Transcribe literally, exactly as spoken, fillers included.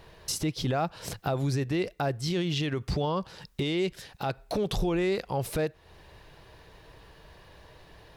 qu'il a à vous aider à diriger le point et à contrôler en fait